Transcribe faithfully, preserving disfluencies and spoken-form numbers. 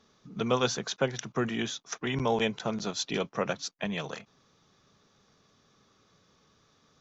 The mill is expected to produce three million tons of steel products annually.